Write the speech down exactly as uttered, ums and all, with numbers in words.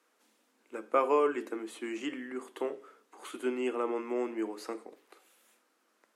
La parole est à Monsieur Gilles Lurton, pour soutenir l'amendement numéro cinquante.